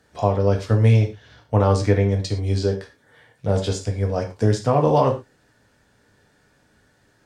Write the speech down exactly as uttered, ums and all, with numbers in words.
Potter. Like for me, when I was getting into music, and I was just thinking like, there's not a lot of